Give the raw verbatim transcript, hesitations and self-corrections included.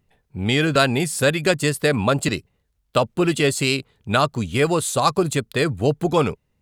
మీరు దాన్ని సరిగ్గా చేస్తే మంచిది. తప్పులు చేసి, నాకు ఏవో సాకులు చెప్తే ఒప్పుకోను.